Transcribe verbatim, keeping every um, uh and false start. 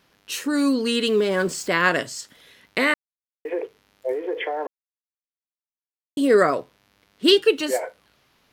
true leading man status. And he's a, he's a charmer. Hero. He could just... Yeah.